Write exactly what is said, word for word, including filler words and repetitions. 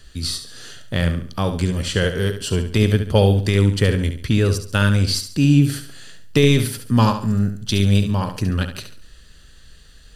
Um, I'll give them a shout out. So David, Paul, Dale, Jeremy, Piers, Danny, Steve, Dave, Martin, Jamie, Mark and Mick.